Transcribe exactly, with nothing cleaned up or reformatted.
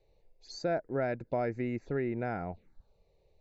Set red by V three now.